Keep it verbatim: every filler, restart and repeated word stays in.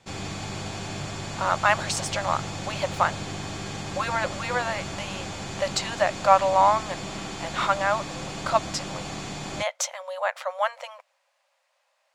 Um, I'm her sister-in-law. We had fun. We were we were the, the, the two that got along and, and hung out and we cooked and we knit and we went from one thing